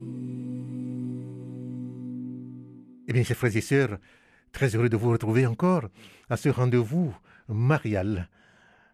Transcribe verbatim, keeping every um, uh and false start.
Eh bien, chers frères et sœurs, très heureux de vous retrouver encore à ce rendez-vous marial.